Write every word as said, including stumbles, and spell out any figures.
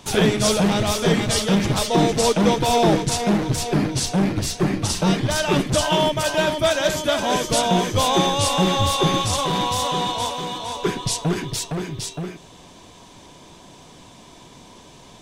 بین الحرمین یک حباب و دباب محله رفت آمده فرشته ها گاگا